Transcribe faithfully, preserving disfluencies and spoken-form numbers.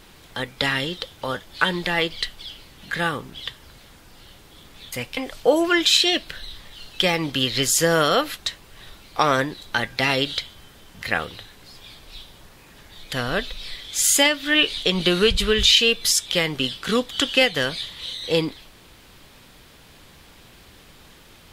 a dyed or undyed ground. Second, oval shape can be reserved on a dyed ground. Third, several individual shapes can be grouped together in